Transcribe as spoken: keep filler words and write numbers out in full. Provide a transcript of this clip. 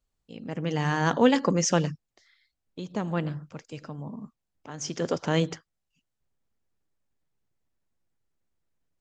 eh, mermelada o las comes sola. Y están buenas porque es como pancito tostadito.